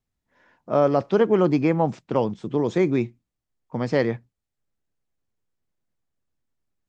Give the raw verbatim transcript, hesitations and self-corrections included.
Eh, l'attore è quello di Game of Thrones, tu lo segui come serie?